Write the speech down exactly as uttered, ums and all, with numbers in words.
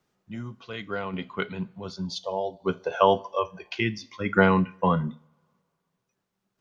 New playground equipment was installed with the help of the Kids Playground Fund.